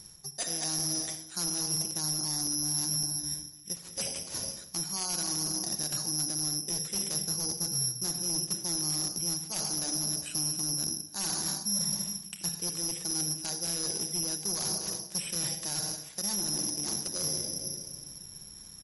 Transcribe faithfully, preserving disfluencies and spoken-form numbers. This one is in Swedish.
eh, handlar lite grann om eh, respekt. Man har om relationer där man uttrycker ett behov men som inte får något gensvar från den personen som den är. Att det blir liksom en så här, jag är redo att försöka förändra mig lite grann för dig.